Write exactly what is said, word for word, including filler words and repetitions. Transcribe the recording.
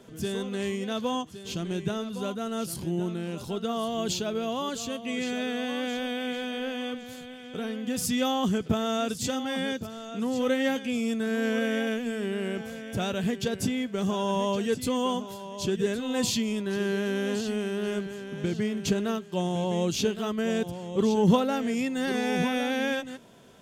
نینوا شمع دم زدن از خون خدا شب عاشقیه رنگ سیاه پرچمت نور یقینه طرح کتیبه های تو چه دل نشینه ببین که نقاش غمت روح الامینه